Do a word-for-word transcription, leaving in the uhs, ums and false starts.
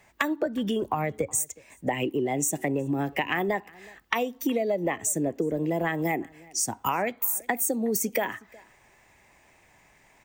ang pagiging artist dahil ilan sa kanyang mga kaanak ay kilala na sa naturang larangan, sa arts at sa musika.